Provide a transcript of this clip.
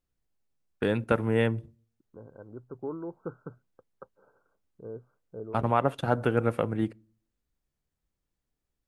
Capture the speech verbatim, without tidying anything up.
في انتر ميامي. يعني جبت كله. ماشي، حلو انا ده. ما اعرفش حد غيرنا في امريكا.